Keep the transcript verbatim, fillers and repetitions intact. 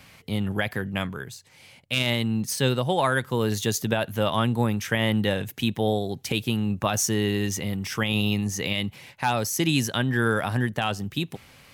in record numbers. And so the whole article is just about the ongoing trend of people taking buses and trains and how cities under one hundred thousand people